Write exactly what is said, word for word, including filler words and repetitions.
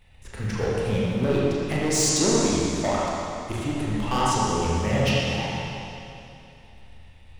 The control came late and is still being fought, if you can possibly imagine that.